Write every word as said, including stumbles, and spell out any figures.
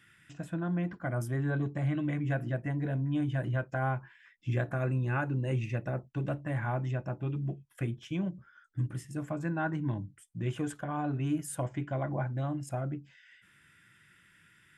estacionamento, cara. Às vezes ali o terreno mesmo já, já tem a graminha, já, já tá, já tá alinhado, né? Já tá todo aterrado, já tá todo bo- feitinho. Não precisa fazer nada, irmão. Deixa os carros ali, só fica lá guardando, sabe?